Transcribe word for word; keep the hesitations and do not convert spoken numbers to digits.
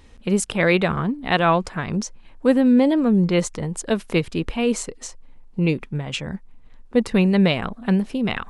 It is carried on at all times with a minimum distance of fifty paces, newt measure, between the male and the female.